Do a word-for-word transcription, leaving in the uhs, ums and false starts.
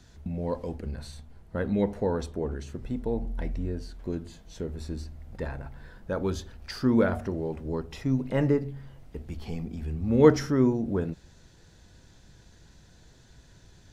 more openness, right? More porous borders for people, ideas, goods, services, data. That was true after World War Two ended. It became even more true when